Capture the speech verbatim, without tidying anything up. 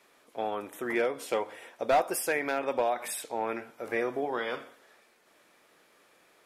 on three point oh, so about the same out of the box on available RAM.